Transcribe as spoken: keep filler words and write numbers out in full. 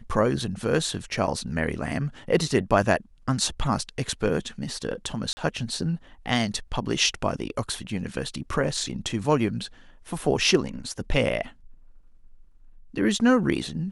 Prose and Verse of Charles and Mary Lamb, edited by that unsurpassed expert, Mister Thomas Hutchinson, and published by the Oxford University Press in two volumes for four shillings the pair. There is no reason